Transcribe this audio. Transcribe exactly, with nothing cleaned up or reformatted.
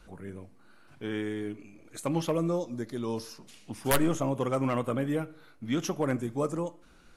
ocurrido. Eh, estamos hablando de que los usuarios han otorgado una nota media de ocho coma cuarenta y cuatro